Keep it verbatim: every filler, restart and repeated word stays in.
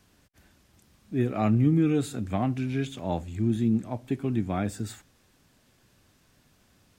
There are numerous advantages of using optical devices